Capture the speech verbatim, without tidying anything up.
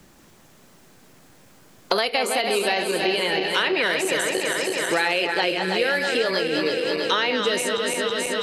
Like I said to you guys in the beginning, I'm your assistant, right? Like, you're healing me. I'm just